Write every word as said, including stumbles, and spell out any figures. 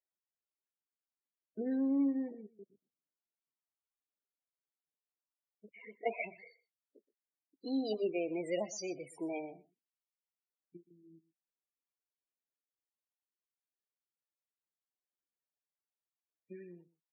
うーん。なんか、いい意味で珍しいですね。うん。うん。